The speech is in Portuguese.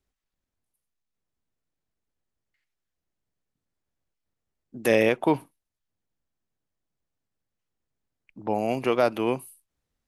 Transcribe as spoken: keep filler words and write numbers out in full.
Deco, bom jogador.